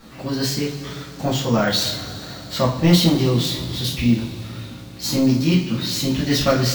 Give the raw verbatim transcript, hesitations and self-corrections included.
Coisa-se consolar-se. Só penso em Deus, suspiro. Se medito, sinto desfalecer.